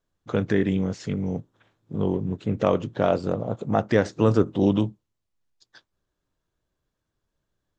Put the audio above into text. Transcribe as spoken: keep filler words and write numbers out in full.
canteirinho assim no, no, no quintal de casa, matei as plantas tudo.